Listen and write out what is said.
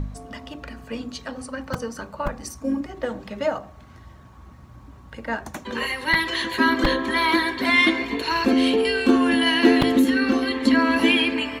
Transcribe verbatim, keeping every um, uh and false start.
Daqui pra frente, ela só vai fazer os acordes com o dedão, quer ver, ó? Pegar.